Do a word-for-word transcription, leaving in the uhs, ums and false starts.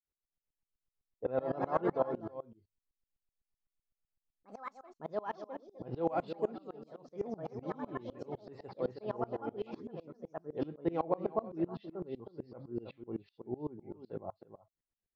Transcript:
Ele era da Naughty Dog. Mas eu acho que Mas eu acho que eu não sei, eu vi, eu não sei se é só esse nome também, ele tem algo a ver com a Blizzard também, não sei se a Blizzard foi estúdio, sei lá, sei lá.